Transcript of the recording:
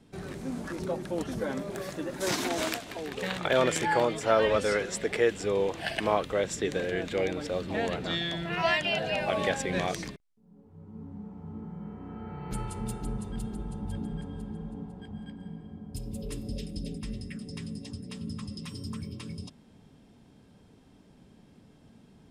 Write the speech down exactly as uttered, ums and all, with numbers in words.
It's got full strength. Did it hurt more when it's colder? I honestly can't tell whether it's the kids or Mark Gresty that are enjoying themselves more right now. I'm guessing Mark.